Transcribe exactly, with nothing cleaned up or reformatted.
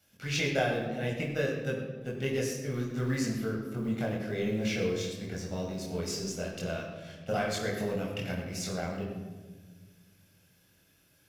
Appreciate that, and, and I think that the the biggest it was the reason for for me kind of creating the show is just because of all these voices that uh, that I was grateful enough to kind of be surrounded